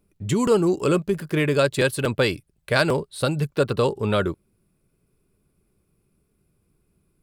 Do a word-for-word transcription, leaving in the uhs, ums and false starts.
జూడోను Olympic క్రీడగా చేర్చడంపై కానో సందిగ్ధతతో ఉన్నాడు.